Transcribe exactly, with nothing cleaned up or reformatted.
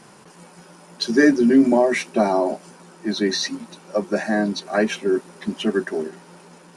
Today the New Marstall is a seat of the Hanns Eisler Conservatory.